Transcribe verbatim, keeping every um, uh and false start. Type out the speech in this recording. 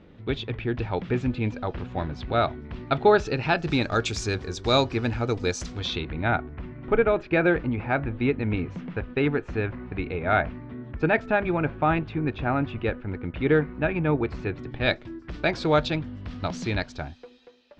which appeared to help Byzantines outperform as well. Of course, it had to be an archer civ as well, given how the list was shaping up. Put it all together and you have the Vietnamese, the favorite civ for the A I. So next time you want to fine-tune the challenge you get from the computer, now you know which civs to pick. Thanks for watching, and I'll see you next time.